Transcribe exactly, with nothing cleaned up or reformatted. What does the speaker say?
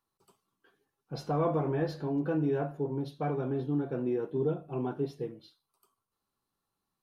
Estava permès que un candidat formés part de més d'una candidatura al mateix temps.